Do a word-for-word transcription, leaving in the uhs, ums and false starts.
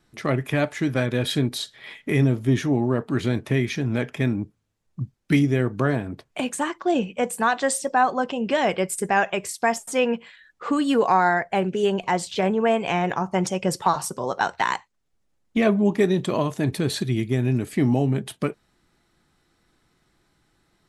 Try to capture that essence in a visual representation that can be their brand. Exactly. It's not just about looking good. It's about expressing who you are and being as genuine and authentic as possible about that. Yeah, we'll get into authenticity again in a few moments, but